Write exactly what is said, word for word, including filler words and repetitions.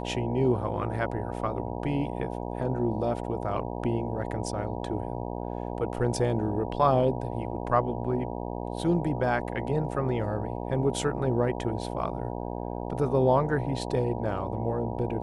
She knew how unhappy her father would be if Andrew left without being reconciled to him. But Prince Andrew replied that he would probably soon be back again from the army and would certainly write to his father, but that the longer he stayed now, the more embittered